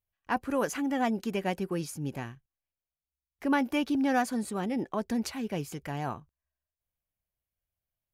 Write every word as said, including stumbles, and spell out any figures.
앞으로 상당한 기대가 되고 있습니다. 그만때 김연아 선수와는 어떤 차이가 있을까요?